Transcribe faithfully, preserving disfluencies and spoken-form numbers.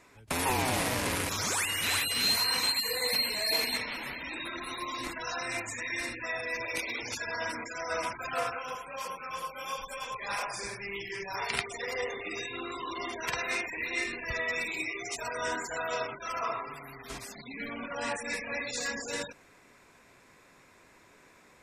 United Nations.